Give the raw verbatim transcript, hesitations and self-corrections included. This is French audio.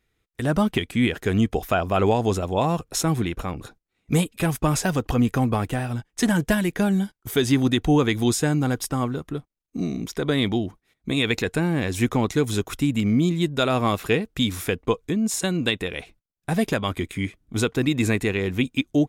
La Banque Q est reconnue pour faire valoir vos avoirs sans vous les prendre. Mais quand vous pensez à votre premier compte bancaire, tu sais, dans le temps à l'école, là, vous faisiez vos dépôts avec vos scènes dans la petite enveloppe. Là. Hum, c'était bien beau. Mais avec le temps, ce vieux compte-là vous a coûté des milliers de dollars en frais, puis vous ne faites pas une scène d'intérêt. Avec la Banque Q, vous obtenez des intérêts élevés et aucun